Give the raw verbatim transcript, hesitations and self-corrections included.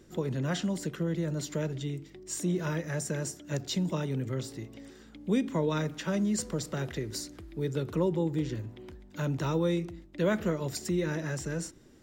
for International Security and Strategy, C I S S, at Tsinghua University. We provide Chinese perspectives with a global vision. I'm Da Wei, Director of C I S S,